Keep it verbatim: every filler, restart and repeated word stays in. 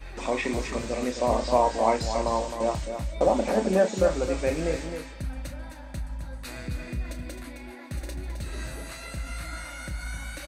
تحوش الاسكندراني صعب صعب وعايز صنعة وبتاع، فبعمل حاجات اللي هي سهلة دي فاهمني.